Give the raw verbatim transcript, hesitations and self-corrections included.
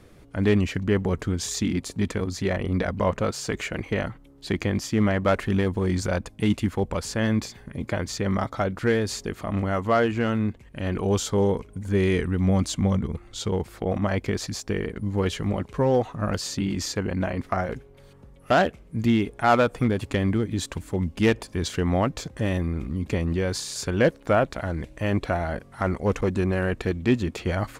and then you should be able to see its details here in the About Us section here. So you can see my battery level is at eighty-four percent. You can see M A C address, the firmware version, and also the remote model. So for my case, it's the Voice Remote Pro R C seven ninety-five. Right. The other thing that you can do is to forget this remote, and you can just select that and enter an auto-generated digit here